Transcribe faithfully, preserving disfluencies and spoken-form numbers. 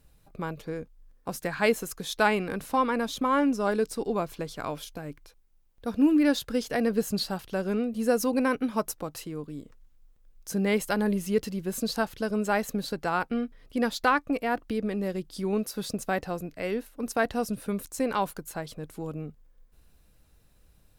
Erdmantel, aus der heißes Gestein in Form einer schmalen Säule zur Oberfläche aufsteigt. Doch nun widerspricht eine Wissenschaftlerin dieser sogenannten Hotspot-Theorie. Zunächst analysierte die Wissenschaftlerin seismische Daten, die nach starken Erdbeben in der Region zwischen zweitausendelf und zweitausendfünfzehn aufgezeichnet wurden.